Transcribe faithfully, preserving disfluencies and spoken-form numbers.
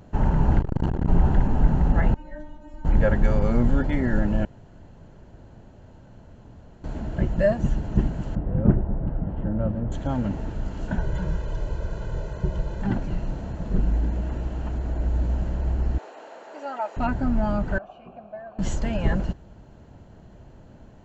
Right here. We gotta go over here and then. Like this? Yep. Make sure nothing's coming. Okay. She's on a fucking walker. She can barely stand.